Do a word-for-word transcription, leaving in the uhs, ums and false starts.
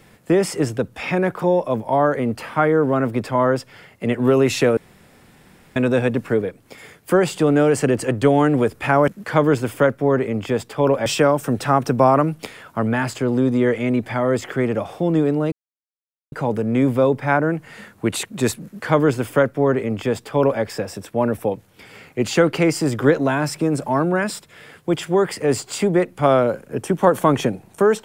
This is the pinnacle of our entire run of guitars, and it really shows under the hood to prove it. First, you'll notice that it's adorned with power, covers the fretboard in just total shell from top to bottom. Our master luthier, Andy Powers, created a whole new inlay called the Nouveau pattern, which just covers the fretboard in just total excess. It's wonderful. It showcases Grit Laskin's armrest, which works as two-bit, uh, a two-part function. First,